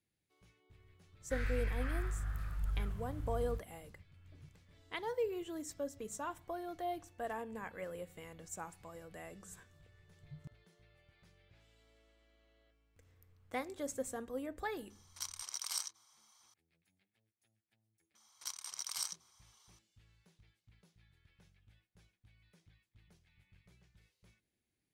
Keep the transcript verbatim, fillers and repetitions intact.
some green onions, and one boiled egg. I know they're usually supposed to be soft-boiled eggs, but I'm not really a fan of soft-boiled eggs. Then just assemble your plate.